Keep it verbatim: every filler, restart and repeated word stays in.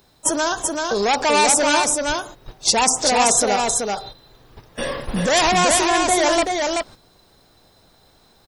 లోకవాసన శాస్త్రవాసన దేహవాసన అంటే